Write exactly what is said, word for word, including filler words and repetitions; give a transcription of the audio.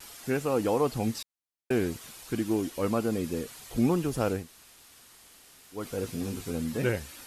그래서 여러 정치를 그리고 얼마 전에 이제 공론조사를 오월 달에 공론조사를 했는데 네.